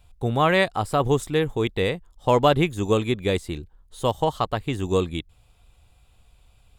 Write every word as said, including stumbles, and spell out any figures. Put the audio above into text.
কুমাৰে আশা ভোঁসলেৰ সৈতে সৰ্বাধিক যুগল গীত গাইছিল, ছশ সাতাশী যুগল গীত।